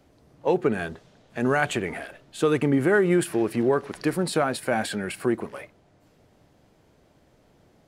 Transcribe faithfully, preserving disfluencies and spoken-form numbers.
open end, and ratcheting head, so they can be very useful if you work with different size fasteners frequently.